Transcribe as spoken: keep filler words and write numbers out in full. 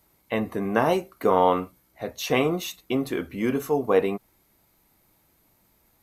and the night gown had changed into a beautiful wedding